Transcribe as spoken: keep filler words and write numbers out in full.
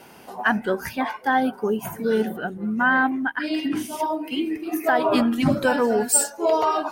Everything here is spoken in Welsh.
Amgylchiadau gweithwyr fy mam ac yn llogi pethau unrhyw dros.